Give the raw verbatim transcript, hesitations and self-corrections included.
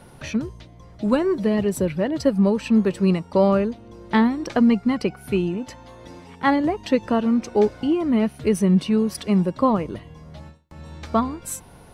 When there is a relative motion between a coil and a magnetic field, an electric current or E M F is induced in the coil. Parts